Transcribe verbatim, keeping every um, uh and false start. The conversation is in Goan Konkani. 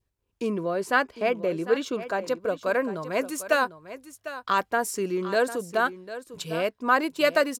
इनव्हॉयसांत हें डिलिव्हरी शुल्काचें प्रकरण नवेंच दिसता. आतां सिलिंडर सुद्दां झेत मारीत येता दिसता.